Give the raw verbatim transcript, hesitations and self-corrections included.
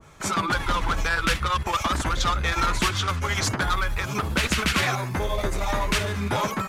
Some liquor with that liquor, put a switch up in a switch up freestyling in the basement. Yeah, boys already know.